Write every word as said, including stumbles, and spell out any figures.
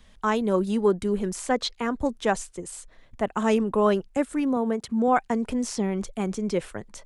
I know you will do him such ample justice that I am growing every moment more unconcerned and indifferent.